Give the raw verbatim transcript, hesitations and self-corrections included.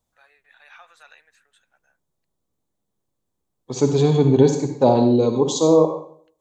هي- هيحافظ على قيمة فلوسك على الأقل. بس انت شايف ان الريسك بتاع البورصة